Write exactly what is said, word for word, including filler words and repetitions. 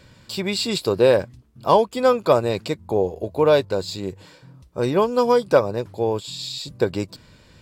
厳しい人で、青木なんかはね結構怒られたし、いろんなファイターがねこう知った激